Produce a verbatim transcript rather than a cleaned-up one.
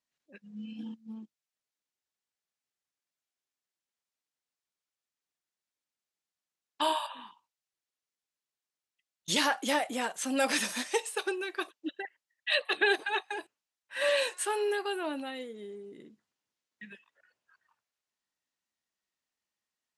うーん。ああ。いやいやいや、そんなことない、そんなことない。そんなことはないけど。